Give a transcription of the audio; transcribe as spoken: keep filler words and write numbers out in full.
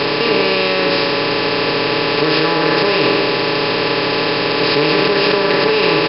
Push it on clean. When you push it on clean,